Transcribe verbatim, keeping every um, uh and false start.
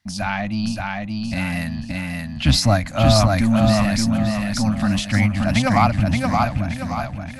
anxiety, anxiety, and and just like just uh, like doing uh, this, going in front of strangers. I think a lot of people. I think a lot of people.